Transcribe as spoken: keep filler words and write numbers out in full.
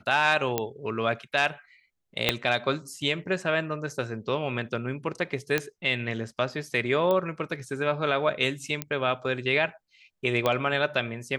matar o, o lo va a quitar. El caracol siempre sabe en dónde estás en todo momento. No importa que estés en el espacio exterior, no importa que estés debajo del agua, él siempre va a poder llegar. Y de igual manera también siempre